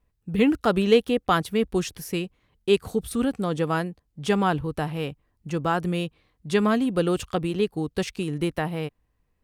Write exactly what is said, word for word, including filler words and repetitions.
بھنڈ قبیلے کے پانچویں پشت سے ایک خوبصورت نوجوان جمال ہوتا ہے جو بعد میں جمالی بلوچ قبیلے کو تشکیل دیتا ہے ۔